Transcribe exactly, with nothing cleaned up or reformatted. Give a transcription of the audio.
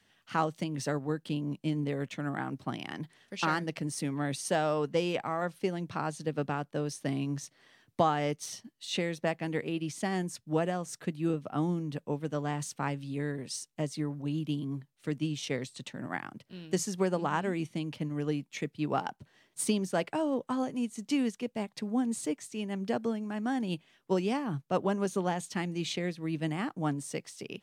how things are working in their turnaround plan For sure. on the consumer. So they are feeling positive about those things. But shares back under eighty cents, what else could you have owned over the last five years as you're waiting for these shares to turn around? Mm. This is where the lottery mm-hmm. thing can really trip you up. Seems like, oh, all it needs to do is get back to one sixty and I'm doubling my money. Well, yeah, but when was the last time these shares were even at one sixty?